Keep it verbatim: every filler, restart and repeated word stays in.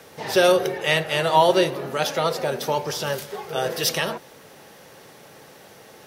So, and, and all the restaurants got a twelve percent uh, discount.